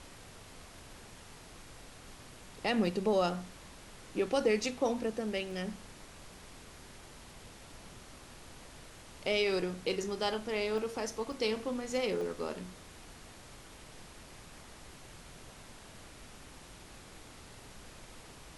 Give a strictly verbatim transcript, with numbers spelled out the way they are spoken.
É muito boa. E o poder de compra também, né? É euro. Eles mudaram para euro faz pouco tempo, mas é euro agora.